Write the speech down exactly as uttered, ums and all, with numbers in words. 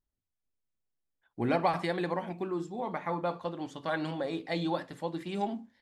والاربع ايام اللي بروحهم كل اسبوع بحاول بقى بقدر المستطاع ان هم ايه اي وقت فاضي فيهم